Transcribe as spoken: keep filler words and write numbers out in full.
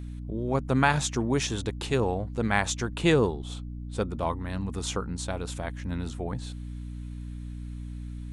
"What the master wishes to kill, the master kills," said the dogman with a certain satisfaction in his voice.